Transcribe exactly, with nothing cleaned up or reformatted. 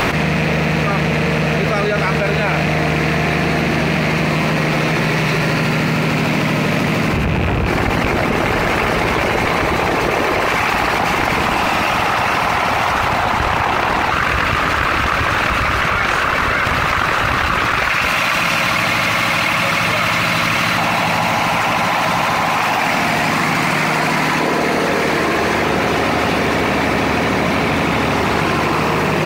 Nah, kita lihat ampernya.